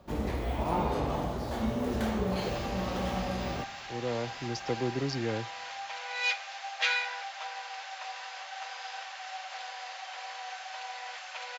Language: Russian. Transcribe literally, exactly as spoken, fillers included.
Ура, мы с тобой друзья.